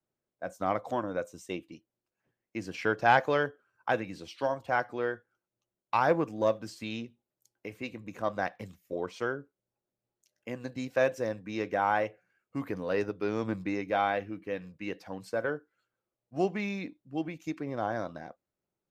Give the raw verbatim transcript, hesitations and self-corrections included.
That's not a corner. That's a safety. He's a sure tackler. I think he's a strong tackler. I would love to see if he can become that enforcer in the defense and be a guy who can lay the boom and be a guy who can be a tone setter. We'll be we'll be keeping an eye on that.